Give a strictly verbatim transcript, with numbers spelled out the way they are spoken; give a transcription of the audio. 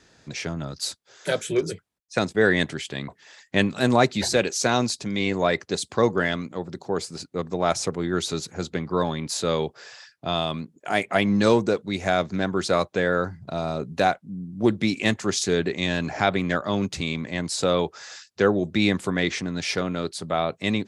the show notes. Absolutely. Sounds very interesting. And and like you said, it sounds to me like this program over the course of the, of the last several years has, has been growing. So um, I, I know that we have members out there uh, that would be interested in having their own team. And so there will be information in the show notes about any